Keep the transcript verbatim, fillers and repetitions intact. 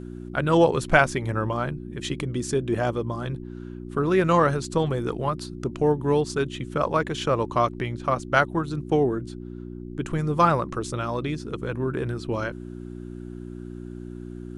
I know what was passing in her mind, if she can be said to have a mind, for Leonora has told me that once the poor girl said she felt like a shuttlecock being tossed backwards and forwards between the violent personalities of Edward and his wife.